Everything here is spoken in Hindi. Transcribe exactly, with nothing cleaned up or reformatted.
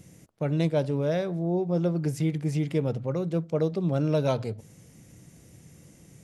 पढ़ने का जो है वो मतलब घसीट घसीट के मत पढ़ो, जब पढ़ो तो मन लगा के पढ़ो।